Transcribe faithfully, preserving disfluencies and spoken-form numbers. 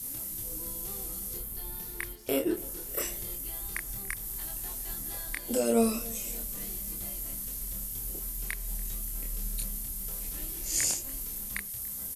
Il garage.